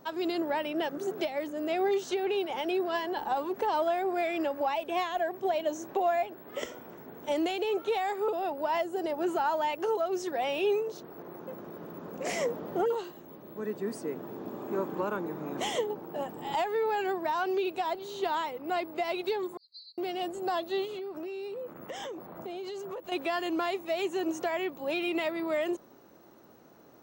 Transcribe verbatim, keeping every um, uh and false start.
Driving and running upstairs, and they were shooting anyone of color wearing a white hat or played a sport, and they didn't care who it was, and it was all at close range. What did you see? You have blood on your hands. Uh, everyone around me got shot, and I begged him for minutes not to shoot me. He just put the gun in my face and started bleeding everywhere. And